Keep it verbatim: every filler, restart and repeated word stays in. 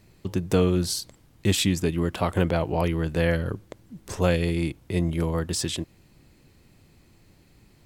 Did those issues that you were talking about while you were there play in your decision?